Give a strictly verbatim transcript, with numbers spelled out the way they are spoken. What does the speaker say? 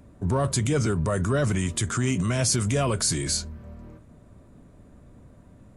brought together by gravity to create massive galaxies.